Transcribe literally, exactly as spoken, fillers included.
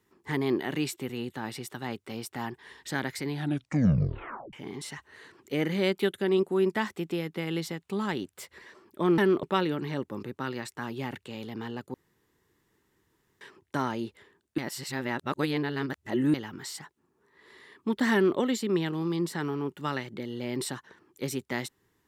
hänen ristiriitaisista väitteistään saadakseni hänet tulleensä. Erheet, jotka niin kuin tähtitieteelliset lait, on paljon helpompi paljastaa järkeilemällä kuin tai yhdessä sävelpakojen elämässä. Mutta hän olisi mieluummin sanonut valehdelleensa esittäessä